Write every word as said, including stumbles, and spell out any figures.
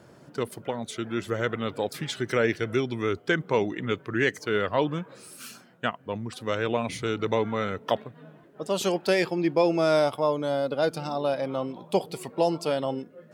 te verplaatsen. Dus we hebben het advies gekregen, wilden we tempo in het project uh, houden. Ja, dan moesten we helaas uh, de bomen kappen. Wat was er op tegen om die bomen gewoon uh, eruit te halen en dan toch te verplanten en dan